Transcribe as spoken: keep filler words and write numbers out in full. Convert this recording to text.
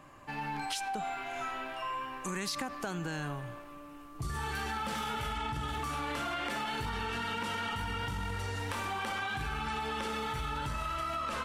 っと嬉しかったんだよ。